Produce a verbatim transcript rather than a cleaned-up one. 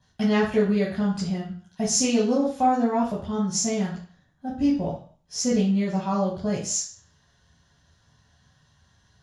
And after we are come to him, I see a little farther off upon the sand a people sitting near the hollow place.